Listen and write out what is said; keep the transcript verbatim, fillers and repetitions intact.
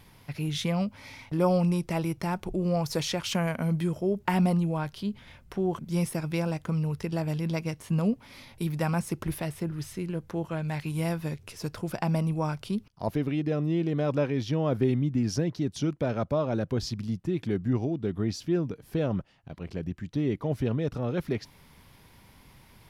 région. Là, on est à l'étape où on se cherche un, un bureau à Maniwaki pour bien servir la communauté de la vallée de la Gatineau. Évidemment, c'est plus facile aussi là, pour Marie-Ève qui se trouve à Maniwaki. En février dernier, les maires de la région avaient émis des inquiétudes par rapport à la possibilité que le bureau de Gracefield ferme, après que la députée ait confirmé être en réflexion.